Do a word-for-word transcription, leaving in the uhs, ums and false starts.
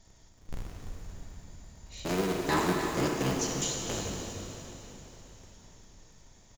фильм танк т тридцать четыре